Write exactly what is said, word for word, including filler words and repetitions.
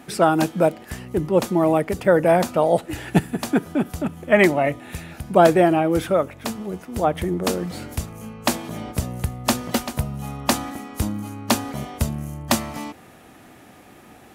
on it, but it looked more like a pterodactyl. Anyway, by then I was hooked with watching birds.